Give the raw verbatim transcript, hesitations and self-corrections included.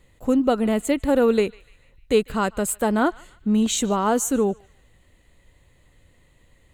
खून बघण्याचे ठरवले. ते खात असताना मी श्वास रोख